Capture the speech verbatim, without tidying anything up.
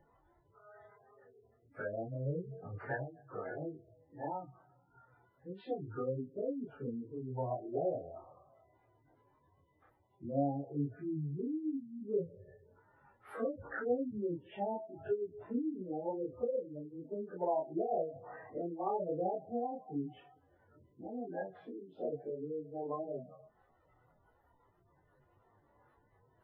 Family, okay, great. Now, there's some great things when you think about law. Now, if you read First Corinthians chapter thirteen, all of a sudden, when you think about love, in light of that passage, man, that seems like there is a lot of